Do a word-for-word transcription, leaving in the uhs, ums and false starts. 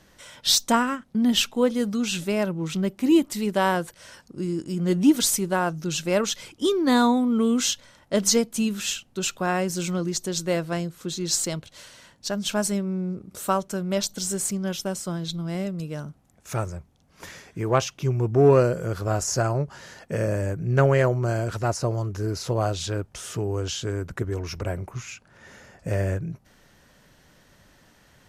está na escolha dos verbos, na criatividade e na diversidade dos verbos e não nos adjetivos dos quais os jornalistas devem fugir sempre. Já nos fazem falta mestres assim nas redações, não é, Miguel? Fazem. Eu acho que uma boa redação uh, não é uma redação onde só haja pessoas uh, de cabelos brancos. Uh,